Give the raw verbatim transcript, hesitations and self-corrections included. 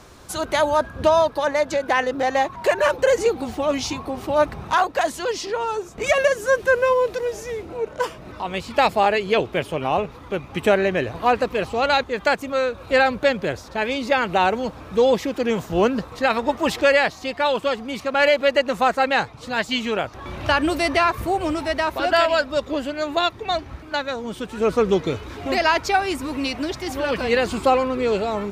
Sute opt, două colege de-ale mele, când am trezit cu foc și cu foc, au căzut jos. Ele sunt înăuntru, sigur. Am ieșit afară, eu personal, pe picioarele mele. Altă persoană, iertați-mă, eram Pampers. Și a venit jandarmul, două șuturi în fund și l-a făcut pușcăriaș. Ce cauți, mișcă mai repede din fața mea și l-a și jurat. Dar nu vedea fumul, nu vedea flăcări. Da, bă, cum sunt în vac, cum n-avea un sucizor să-l ducă. De la ce au izbucnit? Nu știți flăcări? Nu știu, era sub salonul meu.